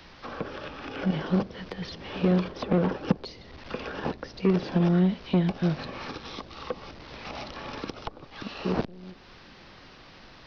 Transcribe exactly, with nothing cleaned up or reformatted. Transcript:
I hope that this video has relaxed, relaxed you somewhat and uh,